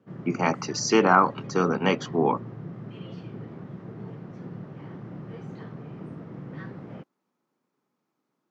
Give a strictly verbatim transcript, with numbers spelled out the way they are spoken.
You had to sit out until the next war.